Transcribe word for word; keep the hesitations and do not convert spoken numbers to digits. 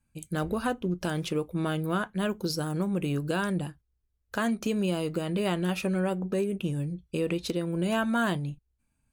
nagwo hati gutandikire kumanywa narikuzaana omuri Uganda kandi tiimu ya Uganda eya National Rugby Union eyorekire ngu ney'amaani